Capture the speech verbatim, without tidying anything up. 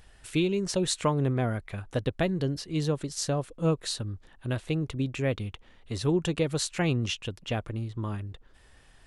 feeling so strong in America that dependence is of itself irksome and a thing to be dreaded, is altogether strange to the Japanese mind.